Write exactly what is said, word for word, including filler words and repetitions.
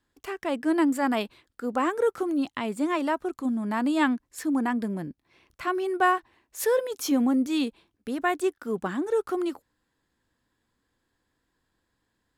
थाखाय गोनां जानाय गोबां रोखोमनि आइजें आइलाफोरखौ नुनानै आं सोमोनांदोंमोन, थामहिनबा सोर मिथियोमोन दि बेबादि गोबां रोखोमनि